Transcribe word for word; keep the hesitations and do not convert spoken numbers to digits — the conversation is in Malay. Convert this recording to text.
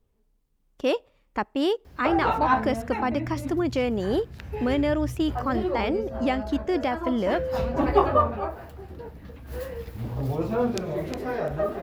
Okay, tapi I nak fokus kepada customer journey menerusi konten yang kita develop.